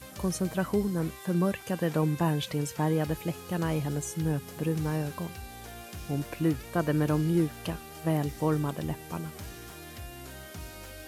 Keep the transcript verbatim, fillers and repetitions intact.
Koncentrationen förmörkade de bärnstensfärgade fläckarna i hennes nötbruna ögon. Hon plutade med de mjuka, välformade läpparna.